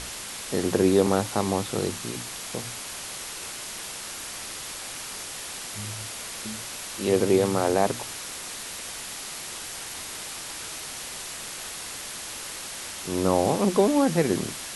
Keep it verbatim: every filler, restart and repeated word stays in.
el río más famoso de Egipto y el río más largo. No, ¿cómo va a ser el mismo?